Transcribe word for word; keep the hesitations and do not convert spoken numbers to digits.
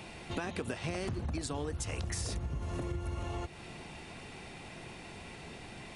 Back of the head is all it takes.